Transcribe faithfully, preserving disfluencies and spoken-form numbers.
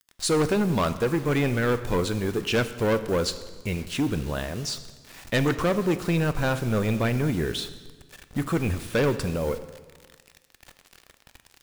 So within a month, everybody in Mariposa knew that Jeff Thorpe was in Cuban lands and would probably clean up half a million by New Year's. You couldn't have failed to know it.